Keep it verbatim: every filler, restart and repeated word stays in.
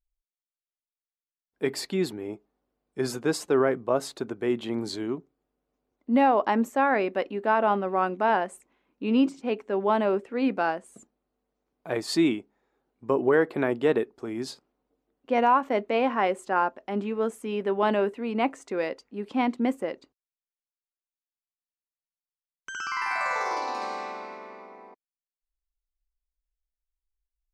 Excuse me, is this the right bus to the Beijing Zoo? No, I'm sorry, but you got on the wrong bus. You need to take the one oh three bus. I see, but where can I get it, please? Get off at Beihai Stop and you will see the one oh three next to it. You can't miss it.